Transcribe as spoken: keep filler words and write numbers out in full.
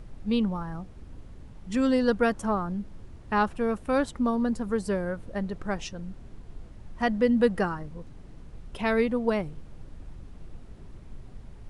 Meanwhile, Julie Le Breton, after a first moment of reserve and depression, had been beguiled, carried away.